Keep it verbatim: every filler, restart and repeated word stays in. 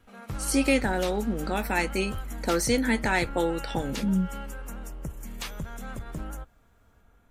司機大佬唔該快啲，頭先喺大埔同